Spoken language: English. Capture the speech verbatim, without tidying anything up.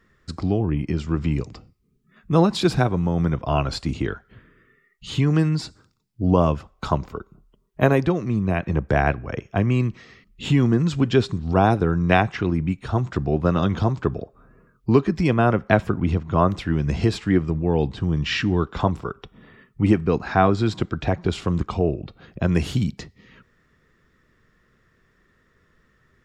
His glory is revealed. Now let's just have a moment of honesty here. Humans love comfort. And I don't mean that in a bad way. I mean, humans would just rather naturally be comfortable than uncomfortable. Look at the amount of effort we have gone through in the history of the world to ensure comfort. We have built houses to protect us from the cold and the heat.